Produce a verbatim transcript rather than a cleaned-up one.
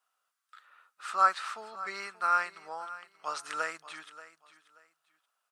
Flight full B nine one was delayed due to